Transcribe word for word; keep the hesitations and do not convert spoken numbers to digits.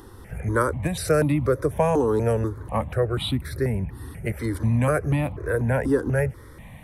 Not this Sunday, but the following on October sixteenth. If you've not met, uh, not yet made